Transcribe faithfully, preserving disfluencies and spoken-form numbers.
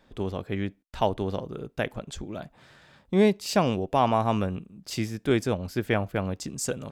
多少可以去套多少的贷款出来。因为像我爸妈他们其实对这种是非常非常的谨慎哦，